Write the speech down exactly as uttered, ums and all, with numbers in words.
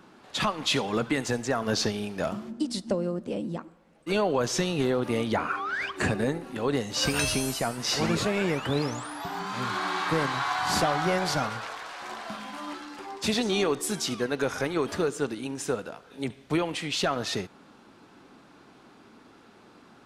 唱久了变成这样的声音的？一直都有点哑。因为我声音也有点哑，可能有点惺惺相惜。我的声音也可以。嗯，对，小烟嗓。其实你有自己的那个很有特色的音色的，你不用去像谁。